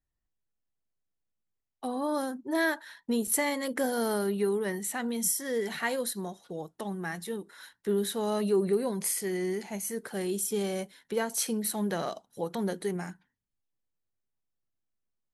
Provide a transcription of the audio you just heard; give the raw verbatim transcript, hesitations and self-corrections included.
哦，那你在那个游轮上面是还有什么活动吗？就比如说有游泳池，还是可以一些比较轻松的活动的，对吗？